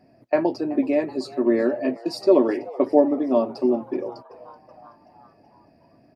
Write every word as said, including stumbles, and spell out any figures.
Hamilton began his career at Distillery before moving on to Linfield.